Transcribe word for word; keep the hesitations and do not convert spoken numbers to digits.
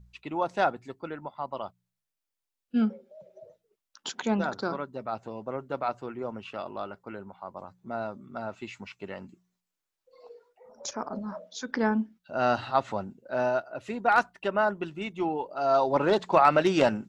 تشكيل هو ثابت لكل المحاضرات. امم شكرا دكتور. برد ابعثه برد ابعثه اليوم ان شاء الله لكل المحاضرات، ما ما فيش مشكله عندي ان شاء الله. شكرا. آه عفوا. آه في بعثت كمان بالفيديو، آه وريتكم عمليا